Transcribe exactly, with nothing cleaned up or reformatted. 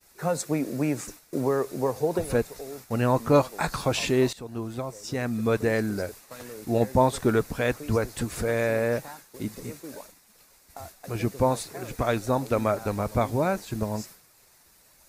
En fait, on est encore accroché sur nos anciens modèles où on pense que le prêtre doit tout faire. Et, et, moi, je pense, par exemple, dans ma, dans ma paroisse, je me rends